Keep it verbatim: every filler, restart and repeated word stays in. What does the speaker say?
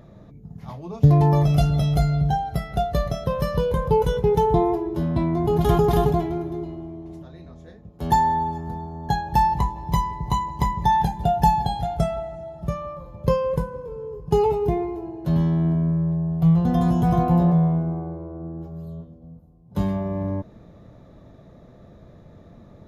agudos. Cristalinos, ¿eh?